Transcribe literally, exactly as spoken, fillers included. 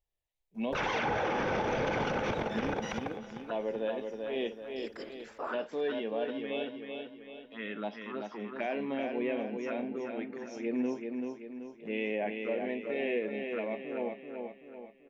No sé. La verdad es que trato de llevarme eh, las cosas con calma, voy avanzando, voy creciendo. Eh, actualmente en mi trabajo